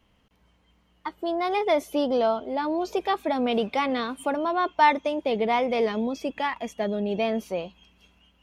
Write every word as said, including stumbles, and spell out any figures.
A finales de siglo, la música afroamericana formaba parte integral de la música estadounidense.